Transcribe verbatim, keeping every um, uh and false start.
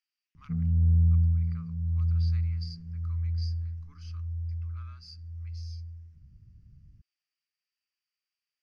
Marvel ha publicado cuatro series de cómics en curso tituladas Miss